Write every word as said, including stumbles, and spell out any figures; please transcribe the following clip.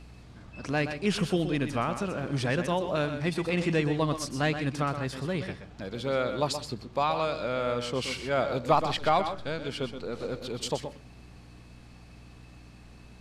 Het lijk is gevonden in het water. Uh, u zei dat al. Uh, heeft u ook enig idee hoe lang het lijk in het water heeft gelegen? Nee, dat is uh, lastig te bepalen. Uh, zoals, ja, het water is koud, hè, dus het, het, het, het stof